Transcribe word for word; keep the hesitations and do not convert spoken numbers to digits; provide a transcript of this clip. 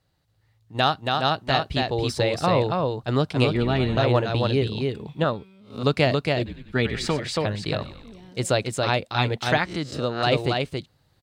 Not not not that, that people, people say, say, "Oh, oh I'm looking I'm at your light and I want to be, be you." No, look at look at the greater source, source kind of deal. Yeah. It's like it's like I, I'm attracted I, to the life that